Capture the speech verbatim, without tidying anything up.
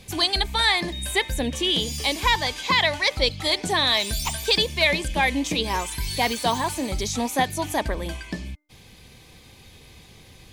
swinging a fun, sip some tea, and have a cat-terrific good time. Kitty Fairy's Garden Treehouse. Gabby's Dollhouse and additional sets sold separately.